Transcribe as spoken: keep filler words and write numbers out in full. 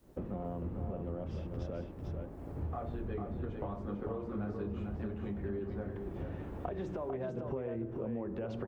Um, letting the refs decide. decide. Obviously, big response. There was the message in between periods there. I just thought we had to play a more desperate